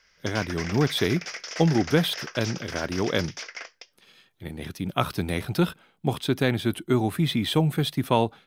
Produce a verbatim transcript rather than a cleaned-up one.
Radio Noordzee, Omroep West en Radio N. En in negentien achtennegentig mocht ze tijdens het Eurovisie Songfestival